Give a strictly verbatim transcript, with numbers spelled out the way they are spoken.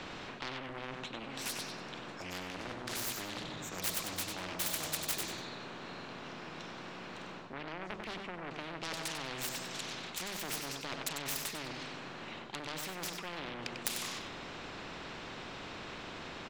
When all the people were being baptized, Jesus was baptized too, and as he was praying,